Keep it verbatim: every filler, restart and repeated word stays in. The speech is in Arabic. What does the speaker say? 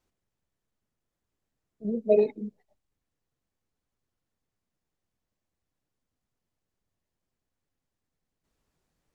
دي حقيقة.